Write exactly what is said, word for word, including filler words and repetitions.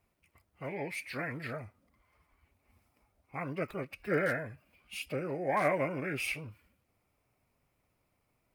Hello, stranger. I'm the good guy. Stay a while and listen.